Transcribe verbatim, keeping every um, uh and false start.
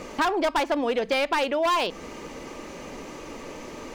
ถ้ามึงจะไปสมุยเดี๋ยวเจ๊ไปด้วย